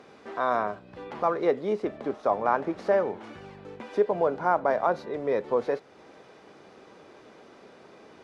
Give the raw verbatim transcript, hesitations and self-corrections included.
อาร์ ความละเอียด ยี่สิบจุดสอง ล้านพิกเซลชิปประมวลภาพ Bios Image Processor